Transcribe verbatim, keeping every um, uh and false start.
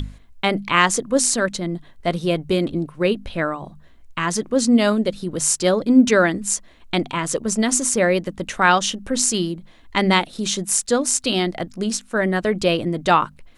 And as it was certain that he had been in great peril, as it was known that he was still in durance, and as it was necessary that the trial should proceed, and that he should still stand at least for another day in the dock,